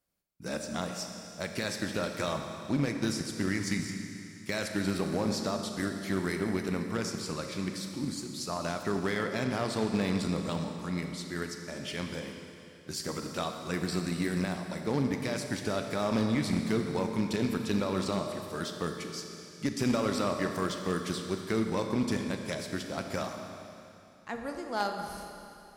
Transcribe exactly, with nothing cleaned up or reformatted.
That's nice. At Caskers dot com, we make this experience easy. Caskers is a one-stop spirit curator with an impressive selection of exclusive, sought-after, rare, and household names in the realm of premium spirits and champagne. Discover the top flavors of the year now by going to Caskers dot com and using code welcome ten for ten dollars off your first purchase. Get ten dollars off your first purchase with code welcome ten at Caskers dot com. I really love